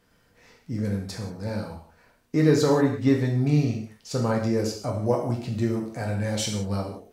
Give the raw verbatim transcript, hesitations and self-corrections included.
even until now. It has already given me some ideas of what we can do at a national level.